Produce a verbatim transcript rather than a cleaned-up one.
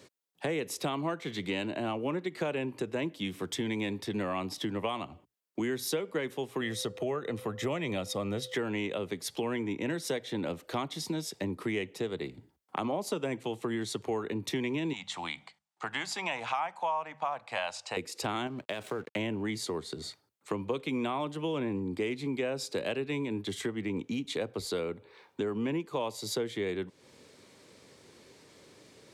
Hey, it's Tom Hartridge again, and I wanted to cut in to thank you for tuning in to Neurons to Nirvana. We are so grateful for your support and for joining us on this journey of exploring the intersection of consciousness and creativity. I'm also thankful for your support in tuning in each week. Producing a high-quality podcast takes time, effort, and resources. From booking knowledgeable and engaging guests to editing and distributing each episode, there are many costs associated